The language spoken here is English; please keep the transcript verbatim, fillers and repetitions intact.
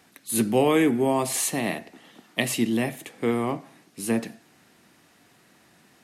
The boy was sad as he left her that